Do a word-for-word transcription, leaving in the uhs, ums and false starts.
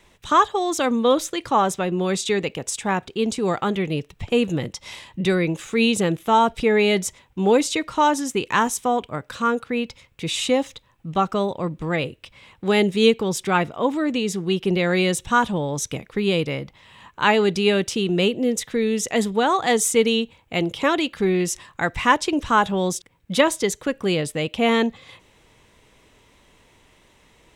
Potholes are mostly caused by moisture that gets trapped into or underneath the pavement. During freeze and thaw periods, moisture causes the asphalt or concrete to shift, buckle, or break. When vehicles drive over these weakened areas, potholes get created. Iowa D O T maintenance crews, as well as city and county crews, are patching potholes just as quickly as they can.